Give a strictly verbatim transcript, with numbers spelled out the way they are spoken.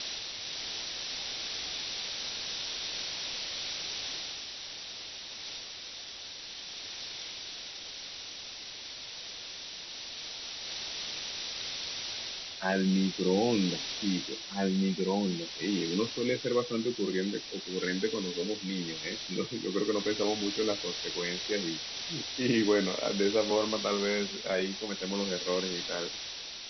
Al microondas, chico, al microondas. Ey, uno suele ser bastante ocurrente, ocurrente cuando somos niños, ¿eh? No, yo creo que no pensamos mucho en las consecuencias y, y bueno, de esa forma tal vez ahí cometemos los errores y tal.